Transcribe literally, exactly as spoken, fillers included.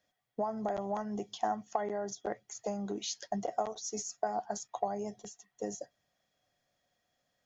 One by one the camp-fires were extinguished, and the Aussies fell as quiet as the desert.